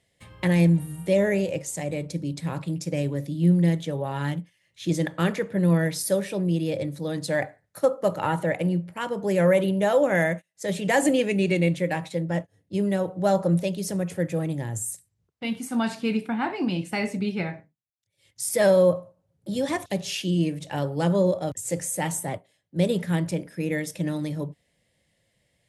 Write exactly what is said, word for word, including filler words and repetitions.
And I am very excited to be talking today with Yumna Jawad. She's an entrepreneur, social media influencer, cookbook author, and you probably already know her, so she doesn't even need an introduction. But Yumna, welcome. Thank you so much for joining us. Thank you so much, Katie, for having me. Excited to be here. So you have achieved a level of success that many content creators can only hope.